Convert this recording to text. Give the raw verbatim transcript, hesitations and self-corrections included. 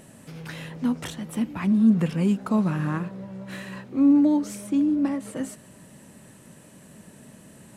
No přece paní Drakeová. Musíme se